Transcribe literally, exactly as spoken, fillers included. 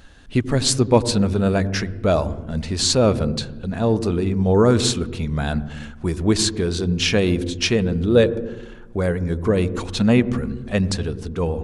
He pressed the button of an electric bell, and his servant, an elderly, morose-looking man with whiskers and shaved chin and lip, wearing a grey cotton apron, entered at the door.